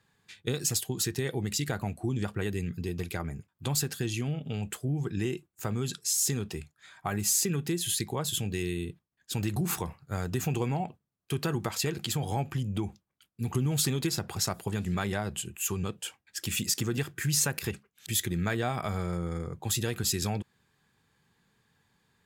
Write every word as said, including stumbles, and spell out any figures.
Et ça se trouve, c'était au Mexique, à Cancun, vers Playa del Carmen. Dans cette région, on trouve les fameuses cénotes. Alors les cénotes, c'est quoi ? Ce sont des, ce sont des gouffres euh, d'effondrement total ou partiel qui sont remplis d'eau. Donc le nom cénote, ça, ça provient du maya tsonot, ce qui, ce qui veut dire puits sacré, puisque les Mayas euh, considéraient que ces endroits